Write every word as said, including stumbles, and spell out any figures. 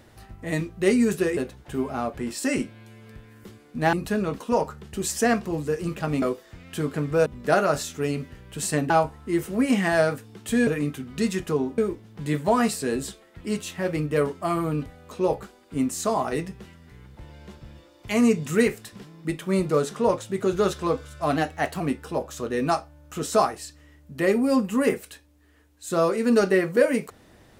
and they used it to our P C. Now internal clock to sample the incoming to convert data stream to send. Now if we have two into digital devices, each having their own clock inside, any drift between those clocks, because those clocks are not atomic clocks, so they're not precise, they will drift. So even though they're very,